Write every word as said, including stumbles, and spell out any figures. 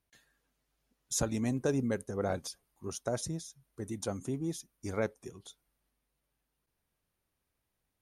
S'alimenta d'invertebrats, crustacis, petits amfibis i rèptils.